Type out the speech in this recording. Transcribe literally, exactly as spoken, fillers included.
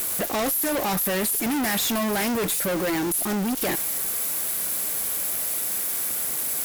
It also offers international language programs on weekends.